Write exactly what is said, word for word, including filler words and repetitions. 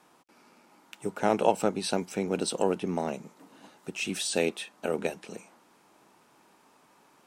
"You can't offer me something that is already mine," the chief said arrogantly.